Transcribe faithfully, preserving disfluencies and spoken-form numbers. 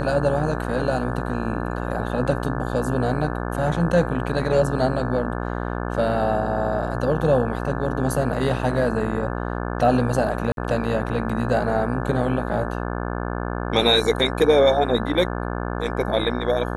لا ده لوحدك في عيلة، علمتك ال... يعني خلتك تطبخ غصب عنك، فعشان تاكل كده كده غصب عنك برضه. فانت برضه لو محتاج برضه مثلا اي حاجة زي تتعلم مثلا اكلات تانية، اكلات جديدة، انا ممكن اقول لك عادي. ما انا اذا كان كده بقى انا اجيلك، انت تعلمني بقى